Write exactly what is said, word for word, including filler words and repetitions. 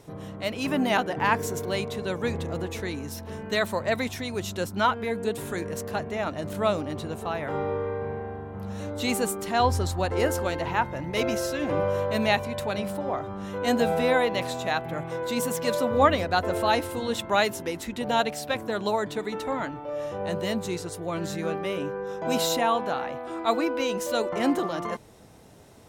And even now the axe is laid to the root of the trees. Therefore every tree which does not bear good fruit is cut down and thrown into the fire. Jesus tells us what is going to happen, maybe soon, in Matthew twenty-four. In the very next chapter, Jesus gives a warning about the five foolish bridesmaids who did not expect their Lord to return. And then Jesus warns you and me, we shall die. Are we being so indolent